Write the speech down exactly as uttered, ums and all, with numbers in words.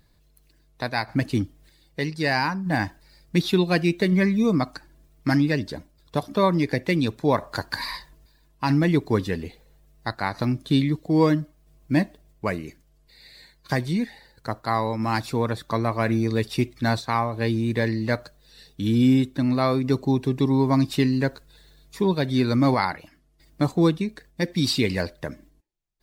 Tadaat metin. Eljaanna misulgadi tanyalyumak man yaljang. Doktor ni katanya porkak. An malyukojali. Akatang tilyukon met wayi. Khajir kakao machoras kalagari chitna salgairallak. Yitang lauda kutuduruwang chillak. Sulgadi la mawari. Mahuadik episialyaltam.